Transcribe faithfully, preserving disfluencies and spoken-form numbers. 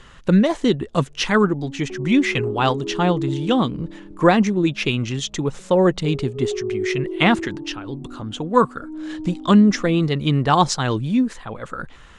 The method of charitable distribution while the child is young gradually changes to authoritative distribution after the child becomes a worker. The untrained and indocile youth, however,